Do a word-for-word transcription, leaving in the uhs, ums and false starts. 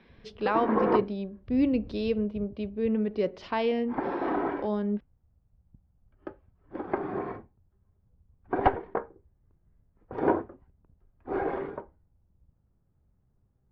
glauben, die dir die Bühne geben, die die Bühne mit dir teilen und